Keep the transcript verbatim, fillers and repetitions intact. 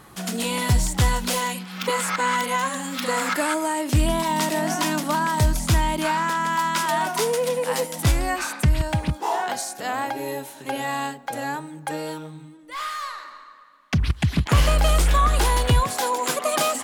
Не оставляй беспорядок. В голове разрывают снаряды, а ты остыл, оставив рядом дым.